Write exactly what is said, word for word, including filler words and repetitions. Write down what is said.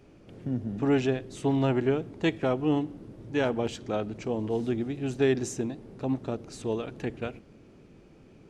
hı hı. proje sunulabiliyor. Tekrar bunun diğer başlıklarda çoğunda olduğu gibi yüzde ellisini kamu katkısı olarak tekrar